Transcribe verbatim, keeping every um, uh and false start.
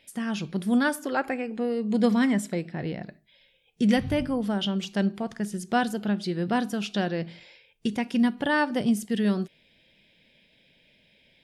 stażu, po dwunastu latach jakby budowania swojej kariery. I dlatego uważam, że ten podcast jest bardzo prawdziwy, bardzo szczery i taki naprawdę inspirujący.